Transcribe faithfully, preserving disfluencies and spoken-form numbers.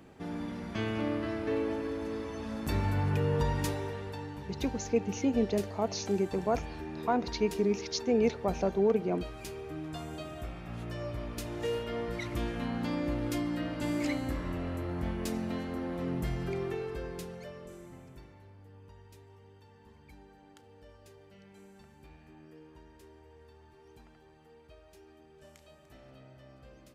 Бичиг үсгээ дэлхийн хэмжээнд кодчлон гэдэг бол тухайн бичгийг хэрэглэгчдийн эрх болоод үүрэг юм.